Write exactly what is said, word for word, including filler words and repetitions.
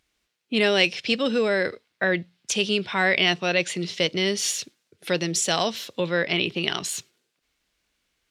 You know, like people who are are taking part in athletics and fitness for themselves over anything else.